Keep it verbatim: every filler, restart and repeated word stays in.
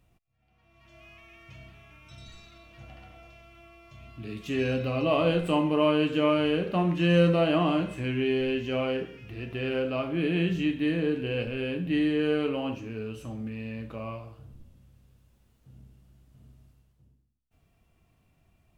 Leche dalai zambrai jai tamje layang tsuri jai dede lavi jide le di lonje somika